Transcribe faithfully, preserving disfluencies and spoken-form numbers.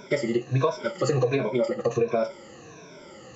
Yes, he did it. Because the person who complained about me was like the top student in class.